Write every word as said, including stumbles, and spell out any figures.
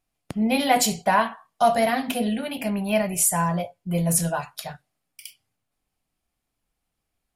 Nella città opera anche l'unica miniera di sale della Slovacchia.